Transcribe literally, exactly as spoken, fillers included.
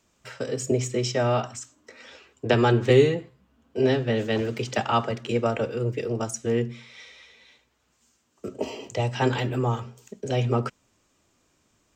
ist nicht sicher. Es, wenn man will, ne, wenn, wenn wirklich der Arbeitgeber oder irgendwie irgendwas will, der kann einen immer, sag ich mal,